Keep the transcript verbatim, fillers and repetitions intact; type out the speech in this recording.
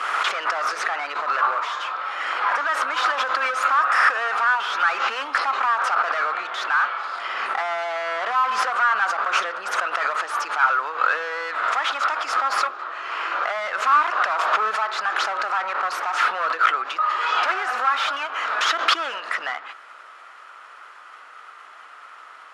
święto odzyskania niepodległości. Natomiast myślę, że tu jest tak ważna i piękna praca pedagogiczna e, realizowana za pośrednictwem tego festiwalu. E, właśnie w taki sposób e, warto wpływać na kształtowanie postaw młodych ludzi. To jest właśnie przepiękne.